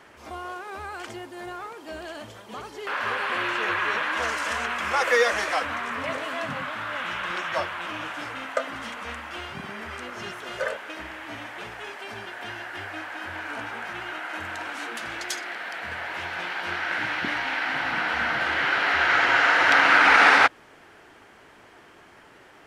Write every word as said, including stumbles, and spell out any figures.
ما كي ياخي قال قال